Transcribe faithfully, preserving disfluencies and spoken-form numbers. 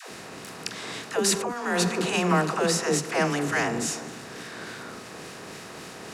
Those farmers became our closest family friends.